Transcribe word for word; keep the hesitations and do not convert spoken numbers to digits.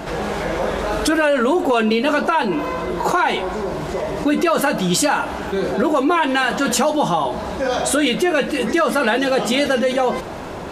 就是如果你那个蛋快，会掉在底下；如果慢呢，就敲不好。所以这个掉下来那个结的要